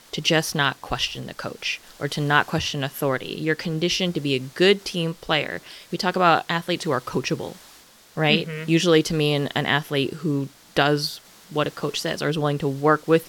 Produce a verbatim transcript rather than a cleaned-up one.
to just not question the coach or to not question authority. You're conditioned to be a good team player. We talk about athletes who are coachable, right? Mm-hmm. Usually to me, an, an athlete who does what a coach says or is willing to work with